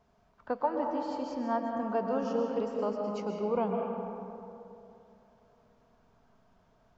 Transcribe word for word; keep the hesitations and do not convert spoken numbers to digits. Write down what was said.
В каком две тысячи семнадцатом году жил Христос? Ты чё, дура?